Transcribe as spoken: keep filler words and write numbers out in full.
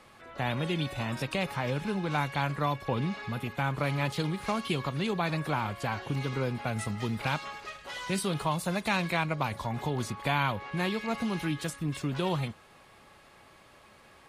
แต่ไม่ได้มีแผนจะแก้ไขเรื่องเวลาการรอผลมาติดตามรายงานเชิงวิเคราะห์เกี่ยวกับนโยบายดังกล่าวจากคุณจำเริญตันสมบูรณ์ครับในส่วนของสถานการณ์การระบาดของโควิด สิบเก้า นายกรัฐมนตรีจัสติน ทรูโดแห่ง